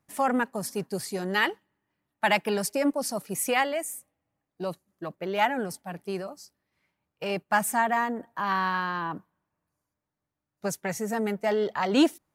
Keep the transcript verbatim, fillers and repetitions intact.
forma constitucional para que los tiempos oficiales, lo, lo pelearon los partidos, eh, pasaran a, pues precisamente al, al I F E.